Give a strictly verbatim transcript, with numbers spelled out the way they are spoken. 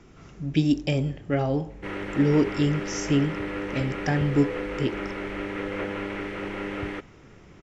B N Rao, Low Ing Sing, and Tan Boon Teik.